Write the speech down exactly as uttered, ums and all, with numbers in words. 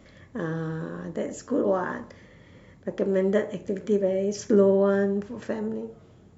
ah that's good [what] recommended activity very slow one for family